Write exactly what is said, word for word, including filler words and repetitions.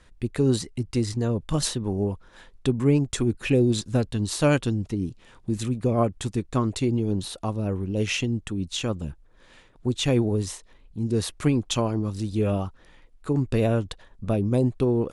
because it is now possible to bring to a close that uncertainty with regard to the continuance of our relation to each other, which I was in the springtime of the year compelled by mental